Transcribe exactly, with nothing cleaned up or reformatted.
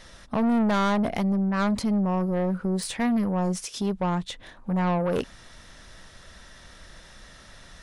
only Nod and the mountain mulgar whose turn it was to keep watch were now awake.